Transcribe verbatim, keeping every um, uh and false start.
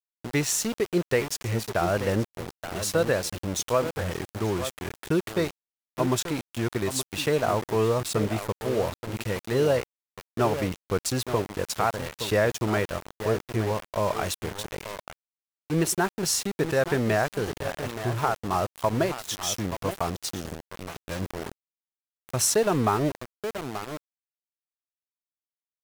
Hvis Sibbe en dag skal have sit eget landbrug, så er det altså hendes drøm at have økologiske kødkvæg, og måske dyrke lidt specialafgrøder, som vi forbrugere vi kan have glæde af, når vi på et tidspunkt bliver trætte af cherrytomater, rødpeber og icebergsalat. I min snak med Sibbe, der bemærkede jeg, at hun har et meget pragmatisk syn på fremtiden i landbruget. For selvom mange